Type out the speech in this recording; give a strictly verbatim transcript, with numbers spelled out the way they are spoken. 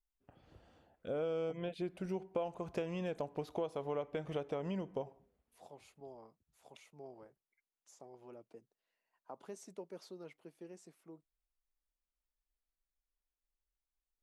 Euh, mais j'ai toujours pas encore terminé. T'en penses quoi? Ça vaut la peine que je la termine ou pas? Franchement, hein, franchement, ouais, ça en vaut la peine. Après, si ton personnage préféré c'est Flo